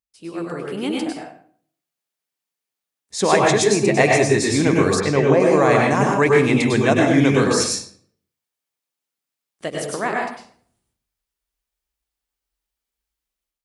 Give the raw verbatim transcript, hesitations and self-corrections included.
you are breaking into. So I just need to exit this universe in a way where I am not breaking into another universe. That is correct.